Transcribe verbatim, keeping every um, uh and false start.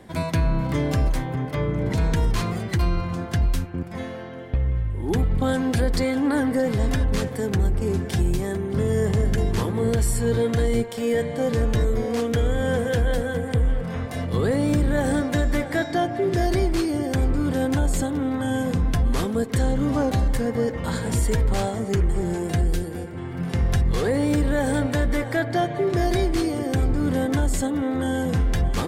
උපන් රටෙන් නඟලක් මත මගේ කියන්න මම අසරණයි කිය අතරම වුණා ඔය ඉරහඳ දෙකටත් දරිවිය අඳුර නසන්න මම තරුවක්කද අහසේ පාවෙන ඔය ඉරහඳ දෙකටත් දරිවිය අඳුර නසන්න